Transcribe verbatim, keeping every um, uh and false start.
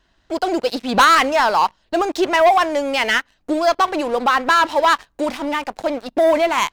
กูต้องอยู่กับอีผีบ้านเนี่ยเหรอแล้วมึงคิดไหมว่าวันนึงเนี่ยนะกูจะต้องไปอยู่โรงพยาบาลบ้าเพราะว่ากูทำงานกับคนอีปูเนี่ยแหละ